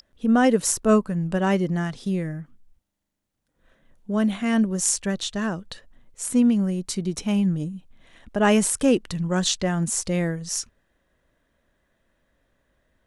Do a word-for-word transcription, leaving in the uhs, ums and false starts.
He might have spoken, but I did not hear. One hand was stretched out, seemingly to detain me, but I escaped and rushed downstairs.